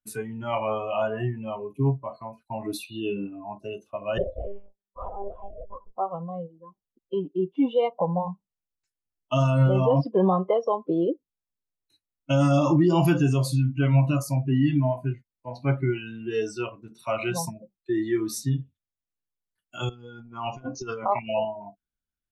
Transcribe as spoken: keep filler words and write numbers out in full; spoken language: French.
C'est une heure, heu, aller, une heure retour. Par contre, quand je suis, heu, en télétravail Pas vraiment évident. Et et tu gères comment? Les Heu, heures en supplémentaires sont payées? Heu, oui, en fait, les heures supplémentaires sont payées, mais en fait, je pense pas que les heures de trajet sont payées aussi. Heu, mais en fait, heu, OK. comment